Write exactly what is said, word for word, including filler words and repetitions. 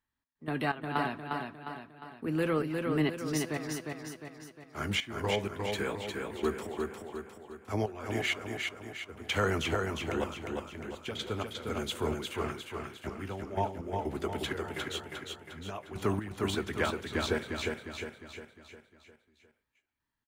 No doubt about it. We literally, literally, minute to minute. I'm sure all the details, report, report, report. I won't lie to you. Batarians, Batarians, blood, blood. There's just enough evidence for us, and we don't want war with the Batarians, not with the Reapers at the Galaxy.